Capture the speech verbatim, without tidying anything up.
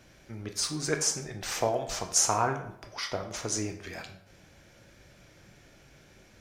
mit Zusätzen in Form von Zahlen und Buchstaben versehen werden.